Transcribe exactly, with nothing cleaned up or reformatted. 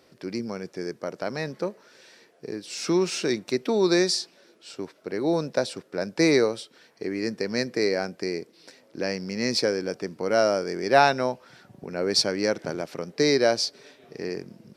turismo en este departamento, eh, sus inquietudes, sus preguntas, sus planteos, evidentemente ante la inminencia de la temporada de verano, una vez abiertas las fronteras, eh,